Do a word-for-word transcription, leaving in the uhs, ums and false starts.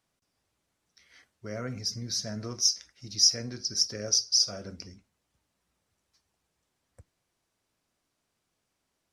Wearing his new sandals, he descended the stairs silently.